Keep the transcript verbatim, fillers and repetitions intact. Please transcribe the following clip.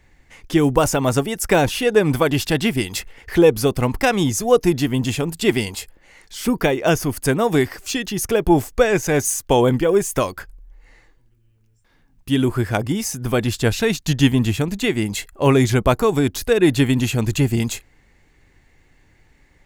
Kiełbasa mazowiecka siedem dwadzieścia dziewięć. Chleb z otrąbkami złoty dziewięćdziesiąt dziewięć. Szukaj asów cenowych w sieci sklepów P S S z Połem Białystok. Pieluchy Haggis dwadzieścia sześć dziewięćdziesiąt dziewięć. Olej rzepakowy cztery dziewięćdziesiąt dziewięć.